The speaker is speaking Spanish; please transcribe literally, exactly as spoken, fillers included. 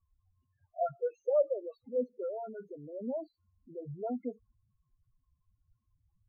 A pesar de los pies peruanos de menos, los blancos